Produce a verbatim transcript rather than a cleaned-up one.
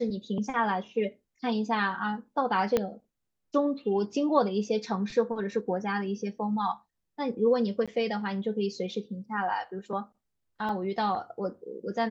是你停下来去看一下啊，到达这个中途经过的一些城市或者是国家的一些风貌。那如果你会飞的话，你就可以随时停下来，比如说啊，我遇到我我在